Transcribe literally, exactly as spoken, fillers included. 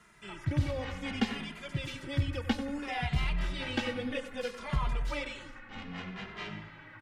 New York City, City Committee, Penny the fool that act shitty in the midst of the calm, the witty.